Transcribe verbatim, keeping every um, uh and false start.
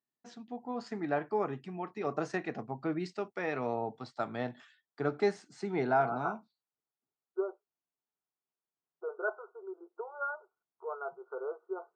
Es un poco similar como Rick y Morty, otra serie que tampoco he visto, pero, pues, también creo que es similar, Ajá. ¿no? Tien tendrá sus similitudes con las diferencias